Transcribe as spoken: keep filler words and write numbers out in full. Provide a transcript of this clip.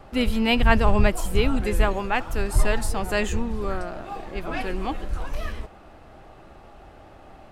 Des vinaigres aromatisés ou des aromates seuls, sans ajout euh, éventuellement.